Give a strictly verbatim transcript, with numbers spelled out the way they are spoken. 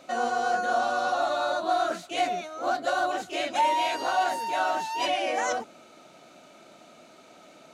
Удовушки, удовушки были гостёшки.